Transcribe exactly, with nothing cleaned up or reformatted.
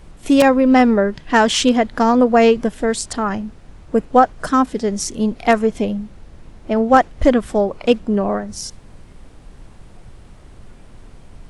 Thea remembered how she had gone away the first time, with what confidence in everything, and what pitiful ignorance.